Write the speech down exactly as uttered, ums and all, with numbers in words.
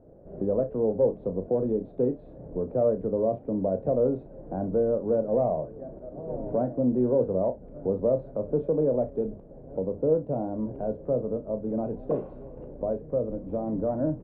The electoral votes of the forty-eight states were carried to the rostrum by tellers and there read aloud. Franklin D. Roosevelt was thus officially elected for the third time as President of the United States. Vice President John Garner